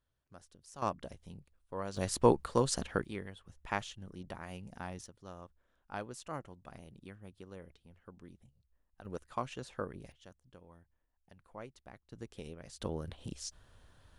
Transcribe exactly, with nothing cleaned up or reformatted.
Must have sobbed, I think, for as I spoke close at her ears with passionately dying eyes of love, I was startled by an irregularity in her breathing, and with cautious hurry I shut the door, and quite back to the cave I stole in haste.